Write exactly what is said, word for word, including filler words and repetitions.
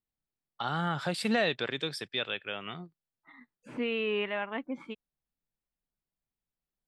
Ah, Hashi es la del perrito que se pierde, creo, ¿no? Sí, la verdad es que sí.